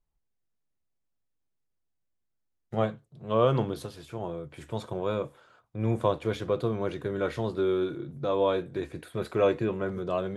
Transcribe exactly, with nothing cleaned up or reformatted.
Ouais, ouais, non, mais ça c'est sûr. euh, Puis je pense qu'en vrai, euh, nous, enfin, tu vois, je sais pas toi, mais moi j'ai quand même eu la chance de d'avoir été- fait toute ma scolarité dans le même, dans la même